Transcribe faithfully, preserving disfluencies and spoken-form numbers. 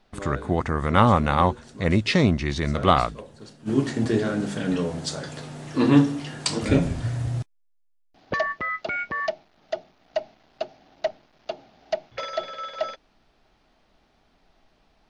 After a quarter of an hour now, any changes in the blood. Blut hinterher eine Veränderung zeigt. Mhm. Okay.